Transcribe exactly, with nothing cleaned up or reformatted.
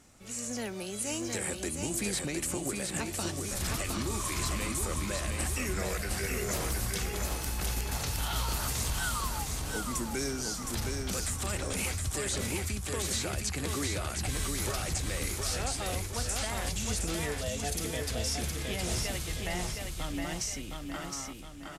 Isn't it amazing? There have been movies made for women and movies made for men. You know what to do. Open for biz. Open for biz. But finally, there's a movie both sides can agree on. Bridesmaids. Uh-oh. What's that? You just move your leg. I have to get back to my seat. Yeah, you gotta get back on my seat. On my seat.